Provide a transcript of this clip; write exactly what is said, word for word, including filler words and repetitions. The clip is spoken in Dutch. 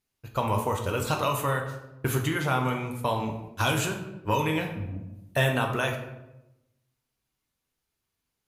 Ik kan me wel voorstellen. Het gaat over de verduurzaming van huizen, woningen. En nou blijkt